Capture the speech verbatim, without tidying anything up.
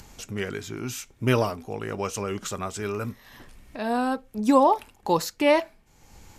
Mielisyys, melankolia voisi olla yksi sana sille. Öö, joo, koskee.